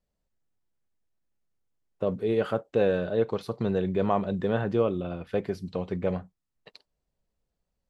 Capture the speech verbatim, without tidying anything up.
طب ايه، اخدت اي كورسات من الجامعة مقدماها دي ولا فاكس بتوعة الجامعة؟